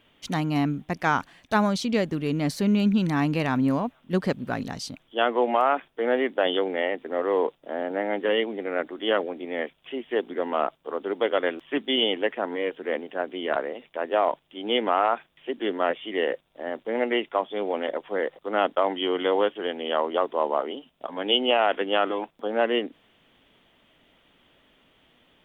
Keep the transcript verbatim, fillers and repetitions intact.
နိုင်ငံဘက်ကတာဝန်ရှိတဲ့သူတွေနဲ့ဆွေးနွေးညှိနှိုင်းခဲ့တာမျိုးလုပ်ခဲ့ပြီးပါလားရှင်ရန်ကုန်မှာဘင်္ဂလားဒေ့ရှ်တန်ယုံနဲ့ကျွန်တော်တို့နိုင်ငံခြားရေးဝန်ကြီးဌာနဒုတိယဝန်ကြီးနဲ့ချိတ်ဆက်ပြီးတော့မှတို့တို့ဘက်ကလည်းစစ်ပြီးရင်လက်ခံမယ်ဆိုတဲ့အနေအထားသိရတယ်ဒါကြောင့်ဒီနေ့မှာစစ်တွေမှာရှိတဲ့ဘင်္ဂလားဒေ့ရှ်ကောင်ဆယ်ဝန်နဲ့အဖွဲ့ခုနတောင်ပြိုလက်ဝဲဆိုတဲ့နေရာကိုရောက်သွားပါပြီမနေ့ညတညလုံးဘင်္ဂလားဒေ့ရှ်